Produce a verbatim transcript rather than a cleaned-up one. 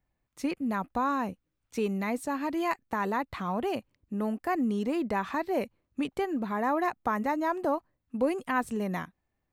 ᱪᱮᱫ ᱱᱟᱯᱟᱭ ! ᱪᱮᱱᱱᱟᱭ ᱥᱟᱦᱟᱨ ᱨᱮᱭᱟᱜ ᱛᱟᱞᱟ ᱴᱷᱟᱶ ᱨᱮ ᱱᱚᱝᱠᱟᱱ ᱱᱤᱨᱟᱹᱭ ᱰᱟᱦᱟᱨ ᱨᱮ ᱢᱤᱫᱴᱟᱝ ᱵᱷᱟᱲᱟ ᱚᱲᱟᱜ ᱯᱟᱸᱡᱟ ᱧᱟᱢ ᱫᱚ ᱵᱟᱹᱧ ᱟᱸᱥ ᱞᱮᱱᱟ ᱾